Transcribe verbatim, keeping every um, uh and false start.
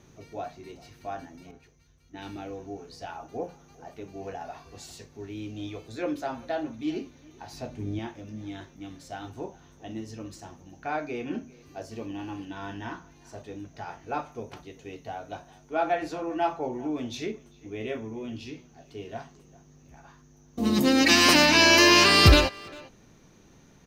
okukwatira ekifaananyi ekyo n'amaloboozi ago ate gw'olaba ku sikuriini yo ku zero musanvu ttaano bbiri asatu nnya emu nnya nnya musanvu ne zero musanvu mukaaga emu zero munaana munaana asatu emu ttaano laptop gye twetaaga. Twagaliza olunaku olulungi lubeere bulungi ate era